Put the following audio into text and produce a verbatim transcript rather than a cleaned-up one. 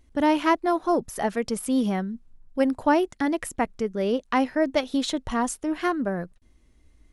but I had no hopes ever to see him, when quite unexpectedly I heard that he should pass through Hamburg.